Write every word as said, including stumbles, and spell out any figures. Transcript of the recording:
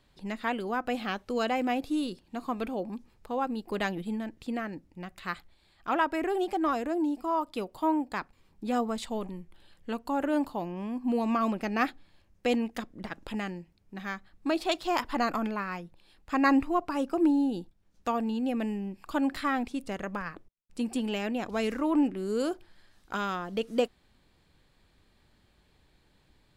นะคะหรือว่าไปหาตัวได้ไหมที่นครปฐมเพราะว่ามีโกดังอยู่ที่นั่นที่นั่นนะคะเอาล่ะไปเรื่องนี้กันหน่อยเรื่องนี้ก็เกี่ยวข้องกับเยาวชนแล้วก็เรื่องของมัวเมาเหมือนกันนะเป็นกับดักพนันนะคะไม่ใช่แค่พนันออนไลน์พนันทั่วไปก็มีตอนนี้เนี่ยมันค่อนข้างที่จะระบาดจริงๆแล้วเนี่ยวัยรุ่นหรือเอ่อเด็ก